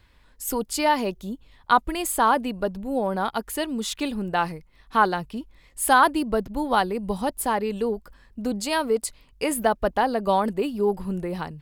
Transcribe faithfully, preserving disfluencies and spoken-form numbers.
ਸੋਚਿਆ ਹੈ ਕਿ ਆਪਣੇ ਸਾਹ ਦੀ ਬਦਬੂ ਆਉਣਾ ਅਕਸਰ ਮੁਸ਼ਕਿਲ ਹੁੰਦਾ ਹੈ, ਹਾਲਾਂਕਿ ਸਾਹ ਦੀ ਬਦਬੂ ਵਾਲੇ ਬਹੁਤ ਸਾਰੇ ਲੋਕ ਦੂਜਿਆਂ ਵਿੱਚ ਇਸ ਦਾ ਪਤਾ ਲਗਾਉਣ ਦੇ ਯੋਗ ਹੁੰਦੇ ਹਨ।